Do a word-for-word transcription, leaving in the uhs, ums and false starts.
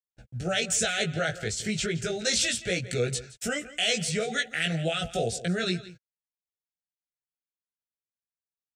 Brightside breakfast featuring delicious baked goods, fruit, eggs, yogurt, and waffles. And really,